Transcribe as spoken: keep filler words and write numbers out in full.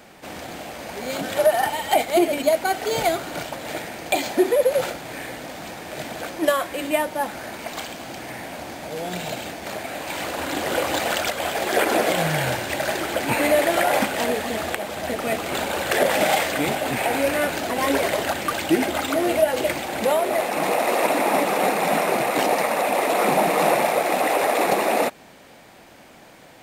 Il y a papier, hein? Non, il n'y a pas. ¿Sí? Hay una araña. ¿Sí? Muy grande. ¿Dónde?